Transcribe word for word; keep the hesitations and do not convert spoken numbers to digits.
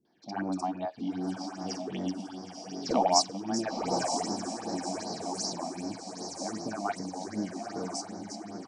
time with my nephews, so awesome. My nephews, everything I can believe because